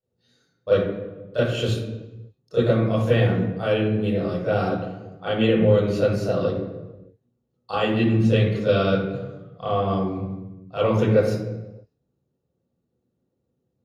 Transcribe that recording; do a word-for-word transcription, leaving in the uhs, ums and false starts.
Like, that's just like, I'm a fan. I didn't mean it like that. I mean it more in the sense that, like, I didn't think that, um I don't think that's